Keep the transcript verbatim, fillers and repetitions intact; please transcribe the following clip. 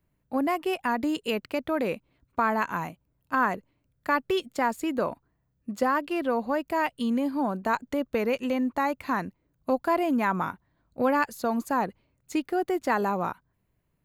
ᱚᱱᱟᱜᱮ ᱟᱹᱰᱤ ᱮᱴᱠᱮᱴᱚᱲᱮ ᱯᱟᱲᱟᱜ ᱟᱭ ᱟᱨ ᱠᱟᱴᱤᱪ ᱪᱟᱹᱥᱤ ᱫᱚ ᱡᱟᱜᱮ ᱨᱚᱦᱚᱭ ᱠᱟᱜ ᱤᱱᱟᱹ ᱦᱚᱸ ᱫᱟᱜ ᱛᱮ ᱯᱮᱨᱮᱡ ᱞᱮᱱᱛᱟᱭ ᱠᱷᱟᱱ ᱚᱠᱟᱨᱮ ᱧᱟᱢᱟ, ᱚᱲᱟᱜ ᱥᱚᱝᱥᱟᱨ ᱪᱤᱠᱟᱹᱛᱮ ᱪᱟᱞᱟᱣᱟ᱾